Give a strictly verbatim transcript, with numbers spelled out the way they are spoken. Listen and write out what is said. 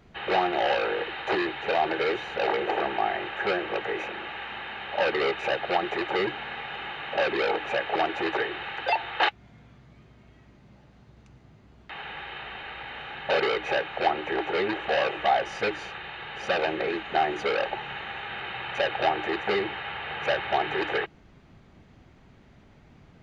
one or two kilometers away from my current location. Audio check one, two, three. Audio check one, two, three. Audio check one, two, three, four, five, six, seven, eight, nine, zero. Check one, two, three. Check one, two, three.